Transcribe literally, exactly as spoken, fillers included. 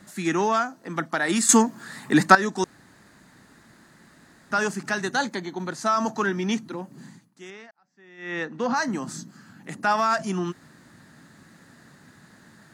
Figueroa en Valparaíso, el estadio, el estadio fiscal de Talca, que conversábamos con el ministro, que hace dos años estaba inundado.